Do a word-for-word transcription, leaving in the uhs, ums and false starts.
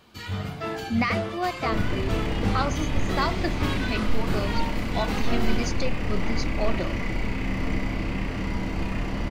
Natua Temple houses the South African headquarters of the Humanistic Buddhist Order.